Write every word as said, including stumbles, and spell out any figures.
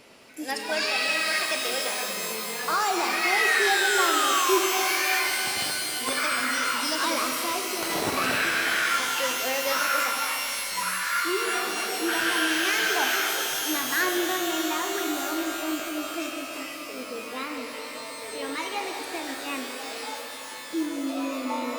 Una puerta, no importa que te oiga. Hola, soy Cielo Mamotita. Yo te vendí. Hola, soy Cielo Mamotita. Ahora de otra cosa. Iba caminando, nadando en el agua y luego me encontré un pez de grande. Pero más grande que está en el océano. Y